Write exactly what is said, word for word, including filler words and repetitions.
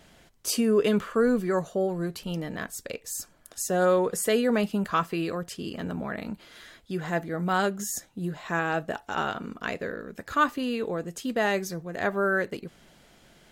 to improve your whole routine in that space. So say you're making coffee or tea in the morning. You have your mugs, you have the, um, either the coffee or the tea bags or whatever that you're